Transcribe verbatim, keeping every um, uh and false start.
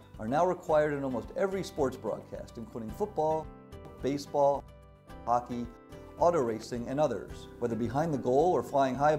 are now required in almost every sports broadcast, including football, baseball, hockey, auto racing, and others. Whether behind the goal or flying high